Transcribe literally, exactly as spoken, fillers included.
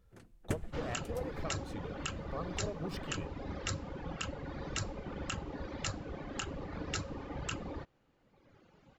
কফিটা একেবারে খারাপ ছিল, পান করা মুশকিল।